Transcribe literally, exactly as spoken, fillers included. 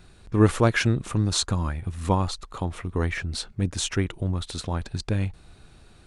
The reflection from the sky of vast conflagrations made the street almost as light as day.